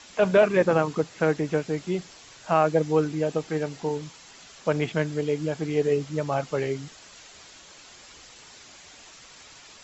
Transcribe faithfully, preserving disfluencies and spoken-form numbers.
तब डर रहता था हमको सर टीचर से कि हाँ अगर बोल दिया तो फिर हमको पनिशमेंट मिलेगी या फिर ये रहेगी या मार पड़ेगी।